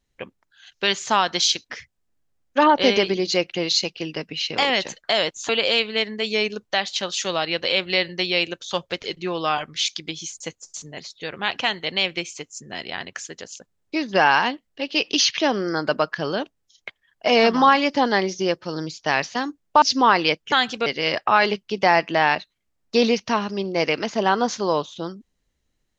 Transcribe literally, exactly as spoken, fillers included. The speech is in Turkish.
Böyle sade şık. Rahat E, edebilecekleri şekilde bir şey evet, olacak. evet. Böyle evlerinde yayılıp ders çalışıyorlar ya da evlerinde yayılıp sohbet ediyorlarmış gibi hissetsinler istiyorum. Ha, kendilerini evde hissetsinler yani kısacası. Güzel. Peki iş planına da bakalım. Ee, Tamam. maliyet analizi yapalım istersen. Baş Sanki böyle maliyetleri, aylık giderler, gelir tahminleri mesela nasıl olsun?